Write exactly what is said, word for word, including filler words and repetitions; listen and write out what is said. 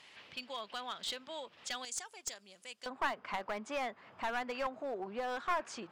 苹果官网宣布，将为消费者免费更换开关键。台湾的用户五月二号起